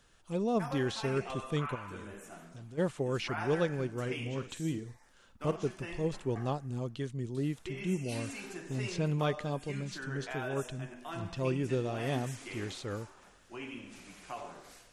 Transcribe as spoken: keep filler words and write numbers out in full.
I love, dear sir, to think on you, and therefore should willingly write more to you, but that the post will not now give me leave to do more than send my compliments to Mister Wharton and tell you that I am, dear sir,